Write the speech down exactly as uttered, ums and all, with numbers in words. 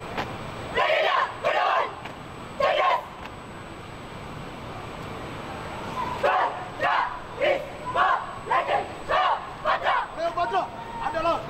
Adalah